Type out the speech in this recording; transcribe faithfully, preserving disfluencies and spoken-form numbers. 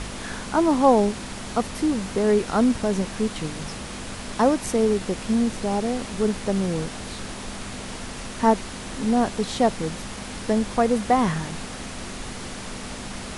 On the whole, of two very unpleasant creatures, I would say that the king's daughter would have been the worst, had not the shepherds been quite as bad.